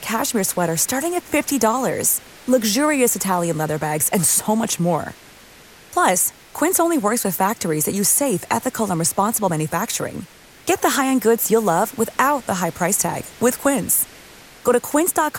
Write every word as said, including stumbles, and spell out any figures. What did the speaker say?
cashmere sweater starting at fifty dollars, luxurious Italian leather bags, and so much more. Plus, Quince only works with factories that use safe, ethical, and responsible manufacturing. Get the high-end goods you'll love without the high price tag with Quince. Go to quince dot